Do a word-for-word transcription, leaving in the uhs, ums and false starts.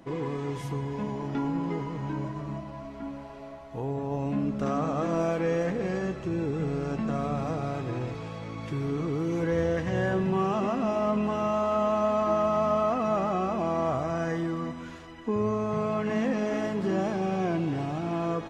Om tare tu tare tu re mama yu pune jana